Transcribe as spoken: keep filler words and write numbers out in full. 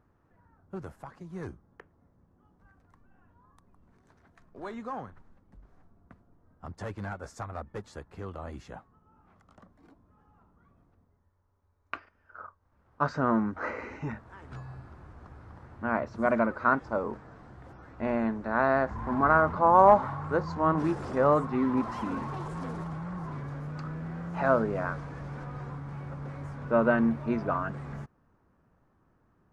Who the fuck are you? Where you going? I'm taking out the son of a bitch that killed Aisha. Awesome. Alright, so we gotta go to Kanto. And uh, from what I recall, this one we killed Julie T. Hell yeah. So then, he's gone.